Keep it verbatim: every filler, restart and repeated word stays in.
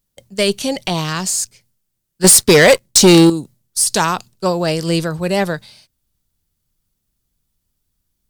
they can ask the spirit to stop, go away, leave, or whatever.